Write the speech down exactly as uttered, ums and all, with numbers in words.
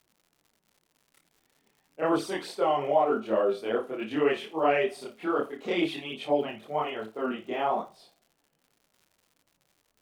There were six stone water jars there for the Jewish rites of purification, each holding twenty or thirty gallons.